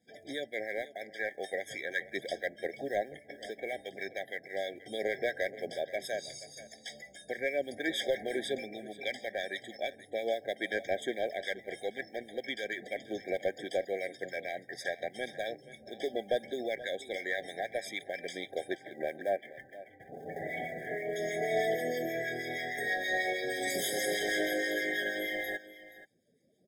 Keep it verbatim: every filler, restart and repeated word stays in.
Ia berharap antrian operasi elektif akan berkurang setelah pemerintah federal meredakan pembatasan. Perdana Menteri Scott Morrison mengumumkan pada hari Jumat bahwa Kabinet Nasional akan berkomitmen lebih dari empat puluh delapan juta dolar pendanaan kesehatan mental untuk membantu warga Australia mengatasi pandemi covid sembilan belas.